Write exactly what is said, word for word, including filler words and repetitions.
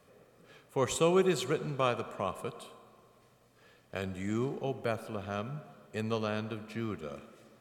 For so it is written by the prophet, "And you, O Bethlehem, in the land of Judah,